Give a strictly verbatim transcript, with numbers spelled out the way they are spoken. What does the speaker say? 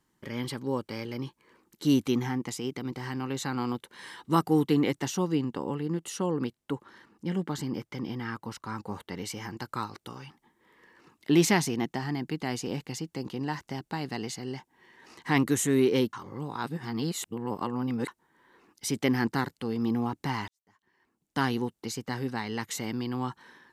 reensä vuoteelleni. Kiitin häntä siitä, mitä hän oli sanonut. Vakuutin, että sovinto oli nyt solmittu ja lupasin, etten enää koskaan kohtelisi häntä kaltoin. Lisäsin, että hänen pitäisi ehkä sittenkin lähteä päivälliselle. Hän kysyi, ei halloa, hän istulo alunimö. Sitten hän tarttui minua päästä. Taivutti sitä hyväilläkseen minua.